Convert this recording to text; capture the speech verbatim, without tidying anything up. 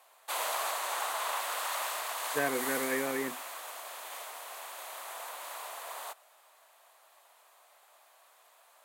Claro, claro, ahí va bien.